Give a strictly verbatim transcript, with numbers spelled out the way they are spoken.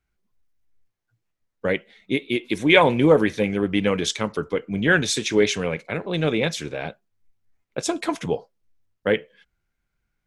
right? It, it, if we all knew everything, there would be no discomfort. But when you're in a situation where you're like, I don't really know the answer to that, that's uncomfortable, right?